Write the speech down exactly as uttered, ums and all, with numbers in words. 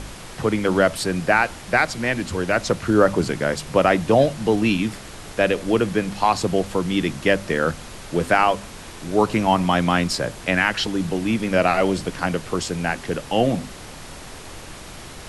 putting the reps in. That that's mandatory. That's a prerequisite, guys. But I don't believe that it would have been possible for me to get there without working on my mindset and actually believing that I was the kind of person that could own